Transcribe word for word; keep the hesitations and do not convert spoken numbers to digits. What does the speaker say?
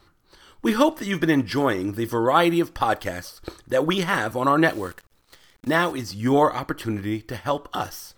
We hope that you've been enjoying the variety of podcasts that we have on our network. Now is your opportunity to help us.